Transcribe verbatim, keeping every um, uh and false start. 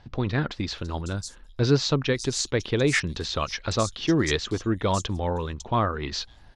point out these phenomena as a subject of speculation to such as are curious with regard to moral inquiries.